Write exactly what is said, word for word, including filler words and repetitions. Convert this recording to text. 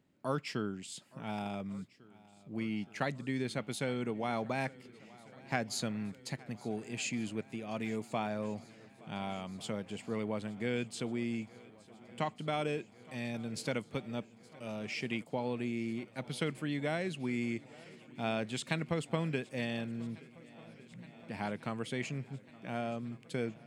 archers. Um, we tried to do this episode a while back, had some technical issues with the audio file, um, so it just really wasn't good. So we talked about it, and instead of putting up a shitty quality episode for you guys, we uh, just kind of postponed it and had a conversation um, to